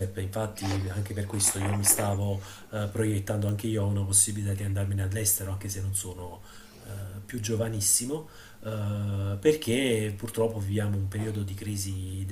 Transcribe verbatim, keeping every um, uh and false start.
Infatti anche per questo io mi stavo eh, proiettando anche io a una possibilità di andarmene all'estero, anche se non sono eh, più giovanissimo, eh, perché purtroppo viviamo un periodo di crisi